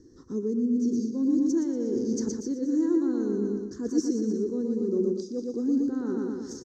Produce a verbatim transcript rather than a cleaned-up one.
아 왠지 이번 회차에 이 잡지를 사야만 가질 수 있는 물건이고 너무 귀엽고 하니까